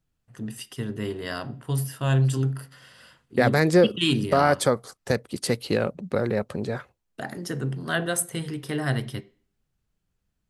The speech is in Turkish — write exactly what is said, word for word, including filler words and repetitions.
bir fikir değil ya. Bu pozitif ayrımcılık Ya iyi bir bence şey değil daha ya. çok tepki çekiyor böyle yapınca. Bence de bunlar biraz tehlikeli hareketler